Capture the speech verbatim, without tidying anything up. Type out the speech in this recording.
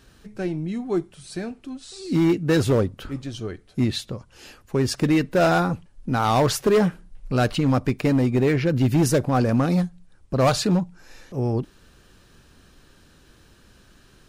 Escrita em mil oitocentos e dezoito. E dezoito. Isto. Foi escrita na Áustria. Lá tinha uma pequena igreja, divisa com a Alemanha, próximo. O